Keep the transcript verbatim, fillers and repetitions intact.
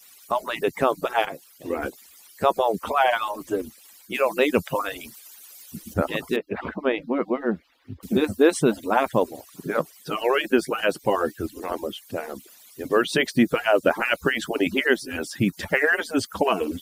only to come back. Right. Come on clouds, and you don't need a plane. No. It, it, I mean, we're, we're this this is laughable. Yep. So I'll read this last part because we don't have much time. In verse sixty-five, the high priest, when he hears this, he tears his clothes.